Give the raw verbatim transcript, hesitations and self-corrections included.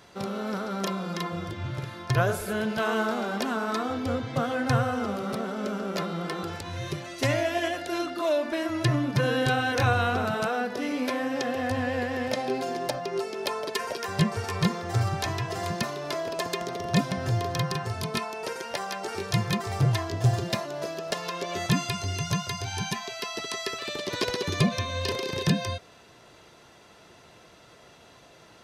रसना नाम पणा चेत गोविंद आराधिए।